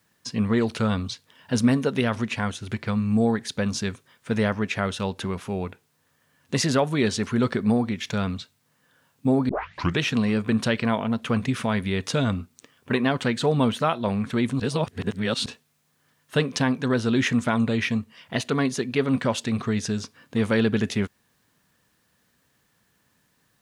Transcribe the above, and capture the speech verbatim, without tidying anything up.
in real terms has meant that the average house has become more expensive for the average household to afford. This is obvious if we look at mortgage terms. Mortgages traditionally have been taken out on a twenty-five year term, but it now takes almost that long to even think tank The Resolution Foundation estimates that given cost increases, the availability of